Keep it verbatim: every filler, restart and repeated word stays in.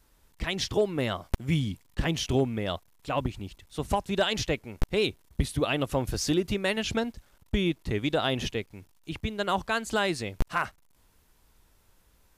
Kein Strom mehr. Wie? Kein Strom mehr. Glaube ich nicht. Sofort wieder einstecken. Hey, bist du einer vom Facility Management? Bitte wieder einstecken. Ich bin dann auch ganz leise. Ha!